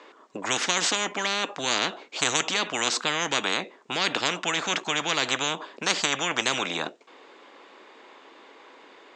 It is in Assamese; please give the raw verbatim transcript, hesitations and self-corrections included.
গ্ৰোফাৰ্ছৰ পৰা পোৱা শেহতীয়া পুৰস্কাৰৰ বাবে মই ধন পৰিশোধ কৰিব লাগিব নে সেইবোৰ বিনামূলীয়া?